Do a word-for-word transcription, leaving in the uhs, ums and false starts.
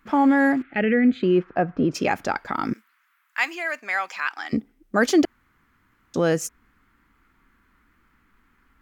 Palmer, editor-in-chief of D T F dot com. I'm here with Meryl Catlin, merchandise specialist